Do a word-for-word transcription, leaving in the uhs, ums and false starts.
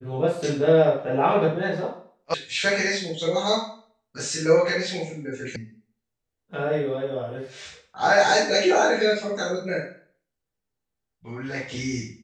الممثل ده بتاع اللي عمل باتمان صح؟ مش فاكر اسمه بصراحة، بس اللي هو كان اسمه في في الفيلم. ايوه ايوه عارف. عارف اكيد عارف، انا اتفرجت على باتمان. بقول لك ايه،